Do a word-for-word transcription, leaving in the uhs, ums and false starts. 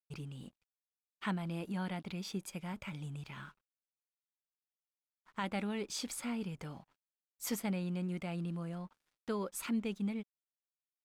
이리니 하만의 열 아들의 시체가 달리니라. 아달월 십사 일에도 수산에 있는 유다인이 모여 또 삼백인을